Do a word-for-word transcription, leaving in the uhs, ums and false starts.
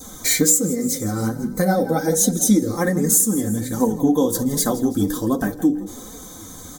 十四年前啊，大家我不知道还记不记得，二零零四年的时候 ，Google 曾经小股比投了百度。